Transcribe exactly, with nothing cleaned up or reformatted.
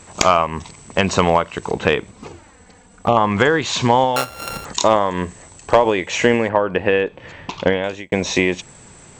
um, and some electrical tape. Um, very small, um, probably extremely hard to hit. I mean, as you can see, it's